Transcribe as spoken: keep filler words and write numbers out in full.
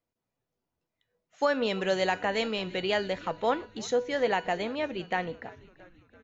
Fue miembro de la Academia Imperial de Japón y socio de la Academia Británica.